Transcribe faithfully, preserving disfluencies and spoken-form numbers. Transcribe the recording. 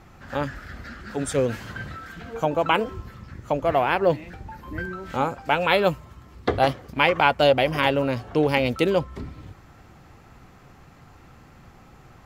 à, khung sườn không có bánh, không có đồ áp luôn đó, bán máy luôn. Đây máy ba T bảy mươi hai luôn nè, tua hai nghìn chín trăm luôn.